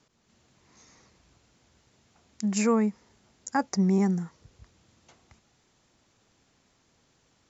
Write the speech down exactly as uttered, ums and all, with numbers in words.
джой отмена